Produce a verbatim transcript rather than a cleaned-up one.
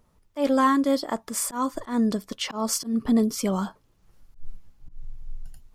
They landed at the south end of the Charleston Peninsula.